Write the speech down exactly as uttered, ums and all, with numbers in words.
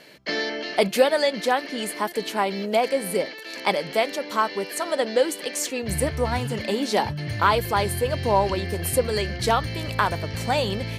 Adrenaline junkies have to try Mega Zip, an adventure park with some of the most extreme zip lines in Asia. iFly Singapore, where you can simulate jumping out of a plane,